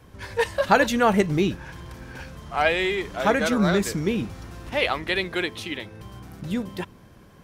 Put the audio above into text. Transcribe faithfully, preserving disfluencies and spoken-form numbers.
How did you not hit me? I, I How did you miss it. me? Hey, I'm getting good at cheating. You...